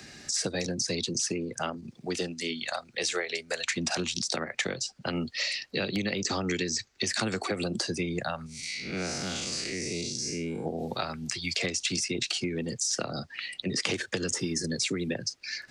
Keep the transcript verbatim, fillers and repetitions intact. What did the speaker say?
surveillance agency um, within the um, Israeli Military Intelligence Directorate. And uh, Unit eight hundred is, is kind of equivalent to the um, uh, or um, the U K's G C H Q in its uh, in its capabilities and its remit.